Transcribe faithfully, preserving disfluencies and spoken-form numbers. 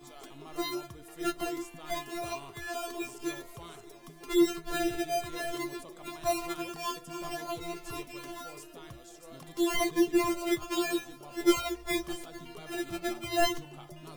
I'm out of love with fake waste time. Uh, this girl fine. Only this girl, you talk a man blind. It's a time I get to you for the first time. You took the lady, you took the lady,